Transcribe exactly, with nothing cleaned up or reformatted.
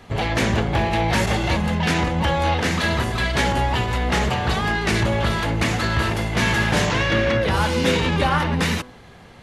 Got me, got me.